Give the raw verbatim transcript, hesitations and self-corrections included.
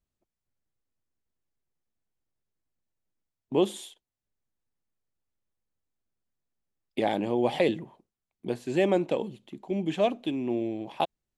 بُص، يعني هو حلو، بس زي ما أنت قُلت، يكون بشرط إنه